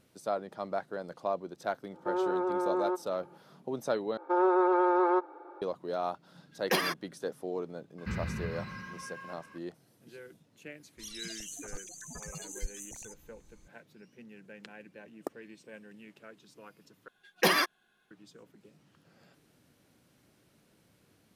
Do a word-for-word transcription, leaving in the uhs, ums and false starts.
starting to come back around the club with the tackling pressure and things like that. So I wouldn't say we weren't. I feel like we are taking a big step forward in the, in the trust area in the second half of the year. Is there a chance for you to, I don't know, whether you sort of felt that perhaps an opinion had been made about you previously under a new coach, it's like it's a fresh prove yourself again?